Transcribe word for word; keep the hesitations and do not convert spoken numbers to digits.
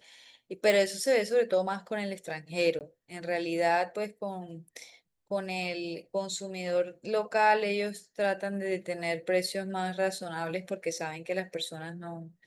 Y- Pero eso se ve sobre todo más con el extranjero. En realidad, pues con, con el consumidor local, ellos tratan de tener precios más razonables porque saben que las personas no